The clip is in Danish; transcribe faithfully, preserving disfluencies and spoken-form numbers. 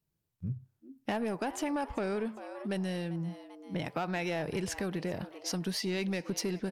Mm. Ja, men jeg kunne godt tænke mig at prøve det, men, øh, men jeg kan godt mærke, at jeg elsker jo det der, som du siger, ikke med at kunne tilbe-